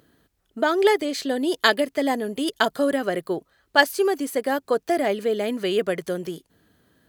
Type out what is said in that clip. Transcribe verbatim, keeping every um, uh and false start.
బంగ్లాదేశ్లోని అగర్తలా నుండి అఖౌరా వరకు పశ్చిమ దిశగా కొత్త రైల్వే లైన్ వేయబడుతోంది.